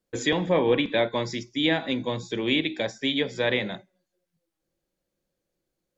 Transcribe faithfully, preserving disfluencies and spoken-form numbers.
Su diversión favorita consistía en construir castillos de arena.